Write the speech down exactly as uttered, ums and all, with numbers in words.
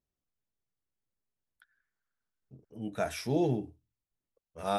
Um cachorro?